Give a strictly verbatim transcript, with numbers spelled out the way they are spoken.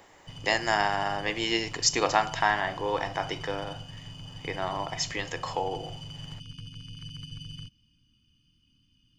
then uh maybe still got some time I go Antarctica, you know, experience the cold.